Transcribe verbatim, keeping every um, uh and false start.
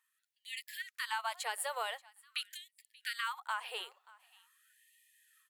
बडखल तलावाच्या जवळ पिकॉक तलाव आहे.